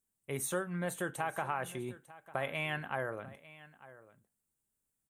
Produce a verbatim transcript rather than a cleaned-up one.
A Certain Mister Takahashi by Anne Ireland.